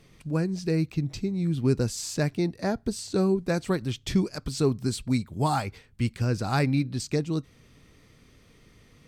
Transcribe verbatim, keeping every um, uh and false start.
Wednesday continues with a second episode. That's right, there's two episodes this week. Why? Because I needed to schedule it.